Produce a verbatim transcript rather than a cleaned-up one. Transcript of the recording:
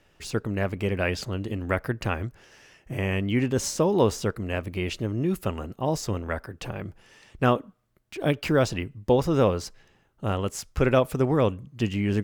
circumnavigated Iceland in record time, and you did a solo circumnavigation of Newfoundland, also in record time. Now, out of curiosity, both of those, uh, let's put it out for the world. Did you use a